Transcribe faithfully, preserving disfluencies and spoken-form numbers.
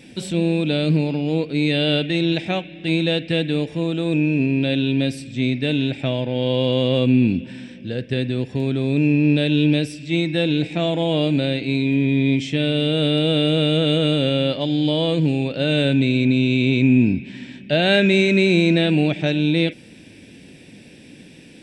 رسوله الرؤيا بالحق لتدخلن المسجد الحرام لتدخلن المسجد الحرام إن شاء الله آمنين آمنين محلق